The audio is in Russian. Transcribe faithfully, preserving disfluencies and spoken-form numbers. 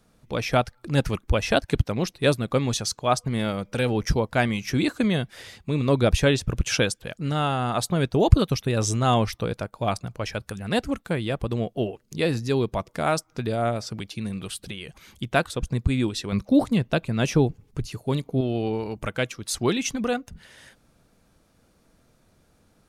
площадк, нетворк-площадкой, потому что я знакомился с классными тревел-чуваками и чувихами, мы много общались про путешествия. На основе этого опыта, то, что я знал, что это классная площадка для нетворка, я подумал, о, я сделаю подкаст для событийной индустрии. И так, собственно, и появилась ивент-кухня, так я начал потихоньку прокачивать свой личный бренд.